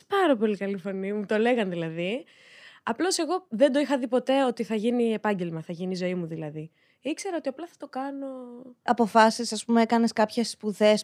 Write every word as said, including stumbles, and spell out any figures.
Πάρα πολύ καλή φωνή, μου το λέγαν δηλαδή. Απλώς εγώ δεν το είχα δει ποτέ ότι θα γίνει επάγγελμα, θα γίνει η ζωή μου δηλαδή. Ήξερα ότι απλά θα το κάνω. Αποφάσεις, ας πούμε, έκανες κάποιες σπουδές